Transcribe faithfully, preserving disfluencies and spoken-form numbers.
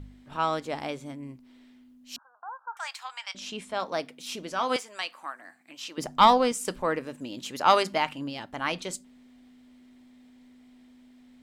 apologize, and she told me that she felt like she was always in my corner, and she was always supportive of me, and she was always backing me up, and I just